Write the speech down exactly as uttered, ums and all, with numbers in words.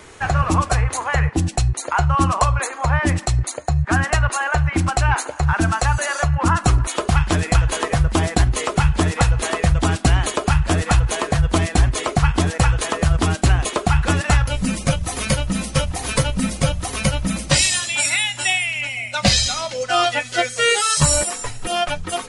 A todos los hombres y mujeres, a todos los hombres y mujeres, cadereando para adelante y para atrás, arremangando y arrempujando. Cadereando, cadereando para adelante, cadereando, cadereando para atrás, cadereando, cadereando para adelante, cadereando, cadereando para atrás. Mira mi gente, estamos una